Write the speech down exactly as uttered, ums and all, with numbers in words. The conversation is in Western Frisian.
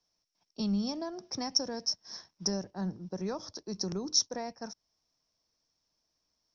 Ynienen knetteret der in berjocht út de lûdsprekker fan de auto.